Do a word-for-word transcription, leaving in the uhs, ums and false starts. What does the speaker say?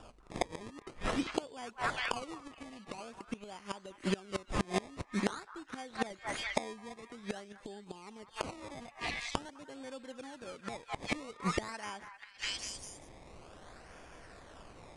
But, like, I was just kind of jealous of people that had, like, younger parents. Not because, like, oh, you have, like, a young, cool mom. Like, oh, I have, like, a little bit of an older, but badass